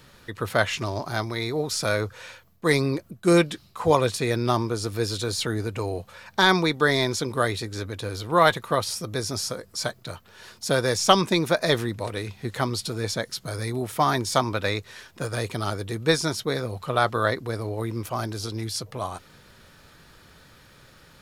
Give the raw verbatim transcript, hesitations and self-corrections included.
professional, and we also bring good quality and numbers of visitors through the door. And we bring in some great exhibitors right across the business se- sector. So there's something for everybody who comes to this expo. They will find somebody that they can either do business with or collaborate with or even find as a new supplier.